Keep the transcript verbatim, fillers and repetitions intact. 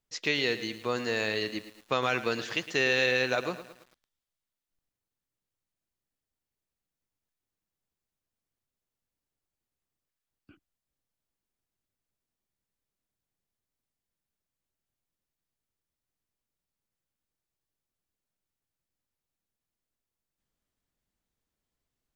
Est-ce qu'il y a des bonnes, euh, il y a des pas mal bonnes frites euh, là-bas?